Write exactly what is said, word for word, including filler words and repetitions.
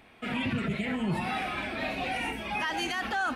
Candidato.